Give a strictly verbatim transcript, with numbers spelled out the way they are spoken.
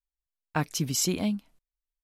Aktivisering